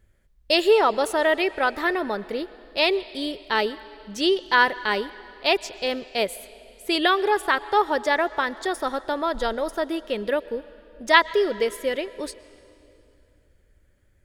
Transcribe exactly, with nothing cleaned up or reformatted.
ଏହି ଅବସରରେ ପ୍ରଧାନମନ୍ତ୍ରୀ N E I G R I H M S, ଶିଲଂର ସାତ ହଜାର ପାଞ୍ଚ ଶହ ତମ ଜନୌଷଧି କେନ୍ଦ୍ରକୁ ଜାତି ଉଦ୍ଦେଶ୍ୟରେ ଉସ୍